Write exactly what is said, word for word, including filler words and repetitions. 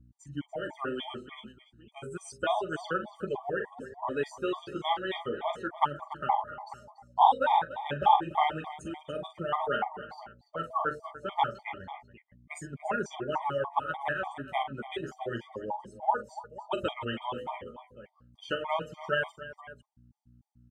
to do work early this week. Is this special return for the Warriors? Are they still the memory of the Western Conference? All that, and that we finally get to the Southern Raptors. But first, the Raptors. See the point is to watch our podcast and the biggest stories for sports. What's that going on? Shout out to Trent.